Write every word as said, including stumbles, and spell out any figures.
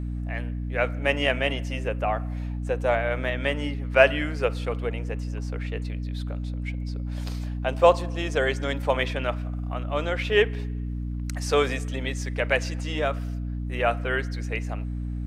And you have many amenities that are that are many values of short dwelling that is associated with this consumption. So, unfortunately, there is no information of, on ownership, so this limits the capacity of the authors to say some